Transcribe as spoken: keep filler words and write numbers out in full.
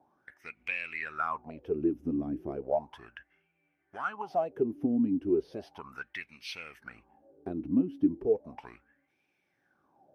that barely allowed me to live the life I wanted. Why was I conforming to a system that didn't serve me? And most importantly,